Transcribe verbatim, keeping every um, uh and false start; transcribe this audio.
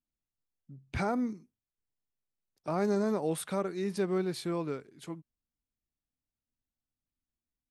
Pam, aynen aynen, Oscar iyice böyle şey oluyor. Çok